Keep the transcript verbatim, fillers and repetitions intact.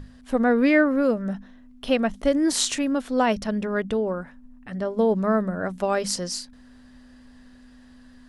From a rear room came a thin stream of light under a door, and a low murmur of voices.